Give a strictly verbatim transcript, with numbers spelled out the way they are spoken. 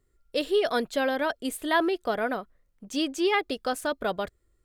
ଏହି ଅଞ୍ଚଳର ଇସଲାମୀକରଣ ଜିଜିୟା ଟିକସ ପ୍ରବର୍ତ୍ତ ।